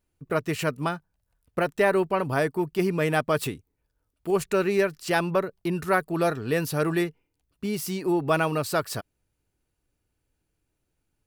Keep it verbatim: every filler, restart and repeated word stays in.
प्रतिशतमा प्रत्यारोपण भएको केही महिनापछि पोस्टरियर च्याम्बर इन्ट्राकुलर लेन्सहरूले पिसिओ बनाउन सक्छ।